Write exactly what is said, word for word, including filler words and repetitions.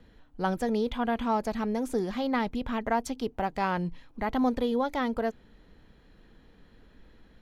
หลังจากนี้ททท.จะทำหนังสือให้นายพิพัฒน์รัชกิจประการรัฐมนตรีว่าการกระ